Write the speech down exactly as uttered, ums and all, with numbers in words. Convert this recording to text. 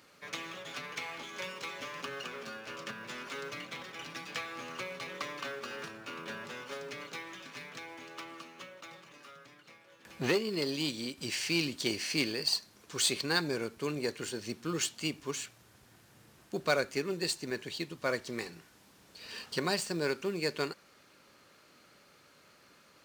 Δεν είναι λίγοι οι φίλοι και οι φίλες που συχνά με ρωτούν για τους διπλούς τύπους που παρατηρούνται στη μετοχή του παρακειμένου. Και μάλιστα με ρωτούν για τον